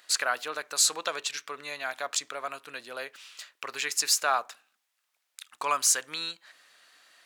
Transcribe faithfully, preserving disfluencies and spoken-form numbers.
zkrátil, tak ta sobota večer už pro mě je nějaká příprava na tu neděli, protože chci vstát kolem sedmí,